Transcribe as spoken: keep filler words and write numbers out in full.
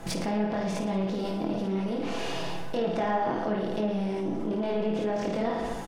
Zikaio palestinarekin egin egin, eta hori, nire diritzi bazketela,